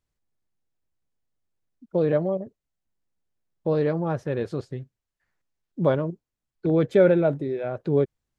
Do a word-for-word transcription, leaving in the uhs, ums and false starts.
Podríamos, podríamos hacer eso, sí. Bueno, estuvo chévere la actividad, estuvo